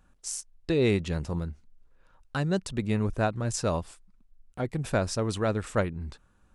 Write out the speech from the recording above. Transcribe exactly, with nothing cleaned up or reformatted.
Stay, gentlemen. I meant to begin with that myself. I confess I was rather frightened.